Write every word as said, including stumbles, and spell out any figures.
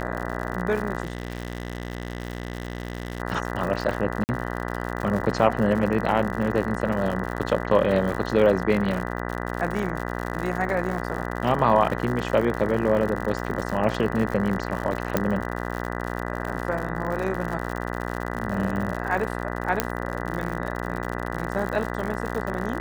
برنتج معرفش اخر اتنين، وانا ما كنتش عارف ان ريال مدريد قعد اتنين وتلاتين سنه ما كنتش ابطال يعني ما كنتش دوري اسباني يعني قديم، دي حاجه قديمه بصراحه. اه ما هو اكيد مش فابيو كابيلو ولا ديلبوسكي، بس ما اعرفش الاثنين التانيين بصراحه، هو اكيد حد منهم فعلا. هو ليو بن هاكر عارف عارف من من سنه ألف وتسعمية ستة وتمانين